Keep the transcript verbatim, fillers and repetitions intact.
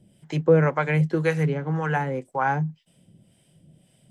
tipo de ropa crees tú que sería como la adecuada?